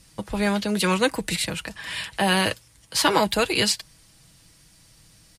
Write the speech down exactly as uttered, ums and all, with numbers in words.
opowiem o tym, gdzie można kupić książkę. Sam autor jest